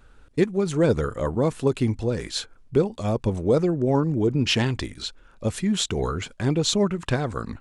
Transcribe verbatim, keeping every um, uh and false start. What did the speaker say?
It was rather a rough-looking place, built up of weather-worn wooden shanties, a few stores, and a sort of tavern.